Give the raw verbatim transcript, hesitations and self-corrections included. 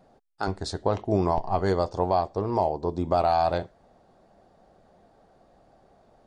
anche se qualcuno aveva trovato il modo di barare.